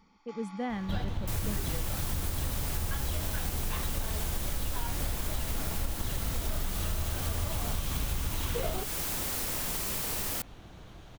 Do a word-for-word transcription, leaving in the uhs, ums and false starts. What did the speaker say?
It was then that it was lifted.